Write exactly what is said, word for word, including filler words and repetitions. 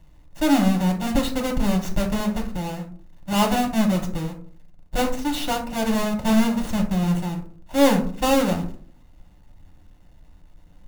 Fernanda investigou the spoken of before, rather inevitable. Dexter's shot carried on a corner of the circle and said, "Ho, follow!"